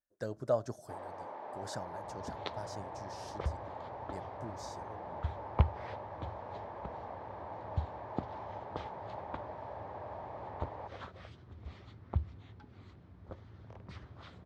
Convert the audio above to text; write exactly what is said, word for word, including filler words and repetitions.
得不到就毁了你。国小篮球场发现一具尸体，脸部血肉。